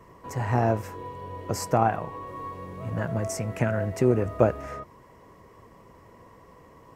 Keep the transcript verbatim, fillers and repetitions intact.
to have a style, and that might seem counterintuitive, but